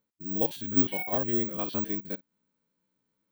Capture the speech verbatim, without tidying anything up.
What's the good of arguing about something that